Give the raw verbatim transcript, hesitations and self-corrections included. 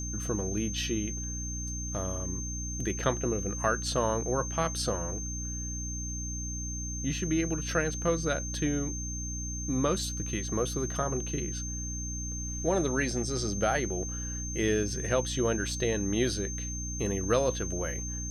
from a lead sheet, um, the accompaniment of an art song or a pop song, you should be able to transpose that to most of the keys, most of the common keys. One of the reasons this is valuable is it helps you understand music in a relative way.